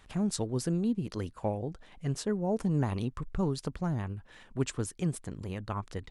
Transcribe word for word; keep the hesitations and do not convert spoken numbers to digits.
Council was immediately called, and Sir Walter Manny proposed a plan, which was instantly adopted.